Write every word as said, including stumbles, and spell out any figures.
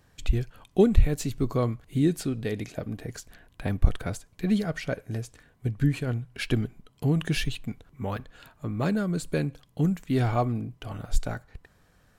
Hier und herzlich willkommen hier zu Daily Klappentext, deinem Podcast, der dich abschalten lässt mit Büchern, Stimmen und Geschichten. Moin, mein Name ist Ben und wir haben Donnerstag,